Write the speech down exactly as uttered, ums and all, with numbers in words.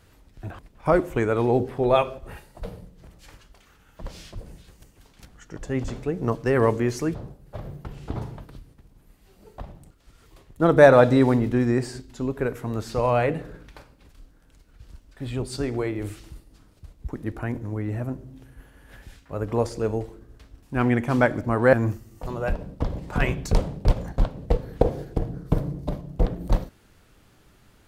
And hopefully that'll all pull up strategically, not there obviously. Not a bad idea when you do this to look at it from the side, because you'll see where you've put your paint and where you haven't by the gloss level. Now I'm going to come back with my red and some of that paint.